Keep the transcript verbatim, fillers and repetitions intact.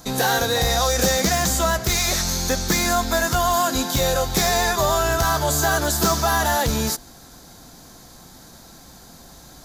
Tarde, hoy regreso a ti, te pido perdón y quiero que volvamos a nuestro paraíso.